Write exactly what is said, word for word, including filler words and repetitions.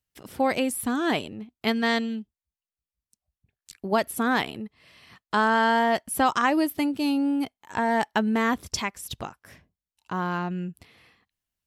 for a sign. And then what sign? Uh, so I was thinking uh, a math textbook. Um,